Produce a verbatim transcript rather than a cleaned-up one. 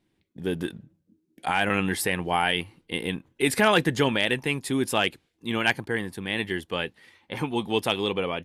the, the I don't understand why. And it's kind of like the Joe Madden thing too. It's like, you know, not comparing the two managers, but and we'll we'll talk a little bit about